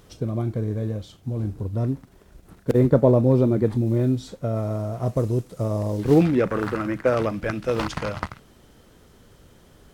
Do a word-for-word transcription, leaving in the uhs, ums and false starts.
té una manca d'idees molt important. Creiem que Palamós en aquests moments eh, ha perdut el rumb i ha perdut una mica l'empenta doncs, que,